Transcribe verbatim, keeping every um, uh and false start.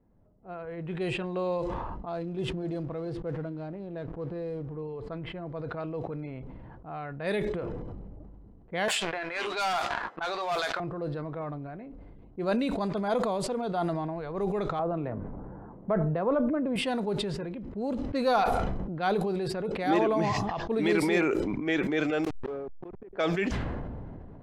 ఎడ్యుకేషన్లో English medium ప్రవేశపెట్టడం కానీ, లేకపోతే ఇప్పుడు సంక్షేమ పథకాల్లో కొన్ని డైరెక్ట్ క్యాష్ నేరుగా నగదు వాళ్ళ అకౌంట్లో జమ కావడం కానీ, ఇవన్నీ కొంతమేరకు అవసరమే, దాన్ని మనం ఎవరు కూడా కాదనలేము. బట్ డెవలప్మెంట్ విషయానికి వచ్చేసరికి పూర్తిగా గాలికి వదిలేశారు. కేవలం అప్పులు. మీరు మీరు మీరు నన్ను కంప్లీట్